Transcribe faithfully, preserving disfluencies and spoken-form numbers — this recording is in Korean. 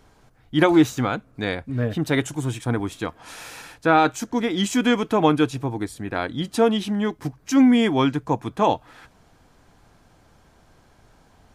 일하고 계시지만 네, 네. 힘차게 축구 소식 전해보시죠. 자, 축구계 이슈들부터 먼저 짚어보겠습니다. 이천이십육 북중미 월드컵부터